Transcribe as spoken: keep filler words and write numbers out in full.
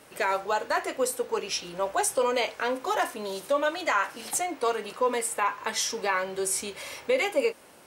Guardate questo cuoricino, questo non è ancora finito ma mi dà il sentore di come sta asciugandosi. Vedete che